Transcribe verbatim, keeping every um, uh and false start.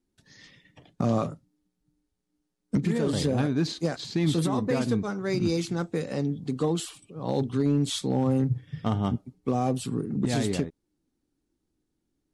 Uh, because really? uh, no, this yeah, seems so it's all based gotten... upon radiation up at, and the ghosts all green, slowing, uh-huh. blobs, which yeah, is yeah. typical.